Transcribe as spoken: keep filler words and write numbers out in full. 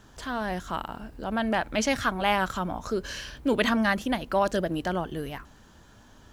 ใช่ค่ะแล้วมันแบบไม่ใช่ครั้งแรกค่ะหมอคือหนูไปทำงานที่ไหนก็เจอแบบนี้ตลอดเลยอะ